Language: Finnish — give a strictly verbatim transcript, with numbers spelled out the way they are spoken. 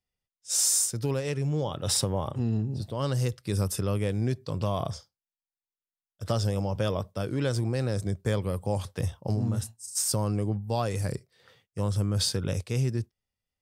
se tulee eri muodossa vaan. Mm. Sitten on aina hetki, sä oot silleen, okei, okay, nyt on taas. Ja taas mikä mua pelottaa. Yleensä kun menee niitä pelkoja kohti, on mun mm. mielestä se on niinku vaihe, jolloin sä myös silleen kehityt